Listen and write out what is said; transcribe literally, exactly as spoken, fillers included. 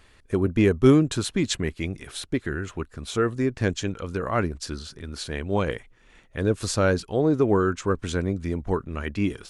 It would be a boon to speech-making if speakers would conserve the attention of their audiences in the same way, and emphasize only the words representing the important ideas.